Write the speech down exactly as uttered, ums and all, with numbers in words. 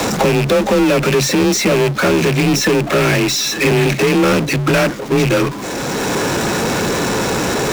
contó con la presencia vocal de Vincent Price en el tema de Black Widow.